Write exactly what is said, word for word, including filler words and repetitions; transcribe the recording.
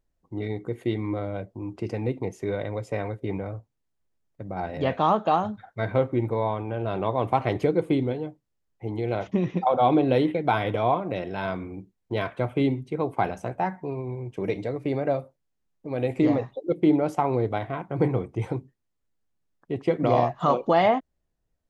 Như cái phim uh, Titanic ngày xưa, em có xem cái phim đó không? Cái bài Dạ có có. My Heart Will Go On đó là nó còn phát hành trước cái phim đó nhá. Hình như là sau đó mới lấy cái bài đó để làm nhạc cho phim, chứ không phải là sáng tác ừ, chủ định cho cái phim đó đâu. Nhưng mà đến khi mà Dạ cái phim đó xong rồi bài hát nó mới nổi tiếng. Chứ trước đó dạ hợp quá.